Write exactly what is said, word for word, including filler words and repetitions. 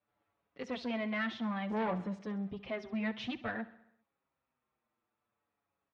especially in a nationalized health system, because we are cheaper.